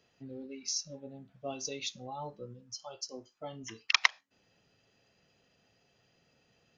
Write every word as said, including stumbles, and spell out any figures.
the release of an improvisational album entitled Frenzy.